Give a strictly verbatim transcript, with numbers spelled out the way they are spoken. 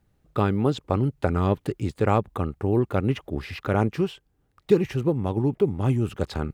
کامہِ منٛز پنُن تناو تہٕ اضطراب کنٹرول کرنٕچ کوٗشش کران چھُس تیٚلہ چھُس بہٕ مغلوب تہٕ مایوس گژھان۔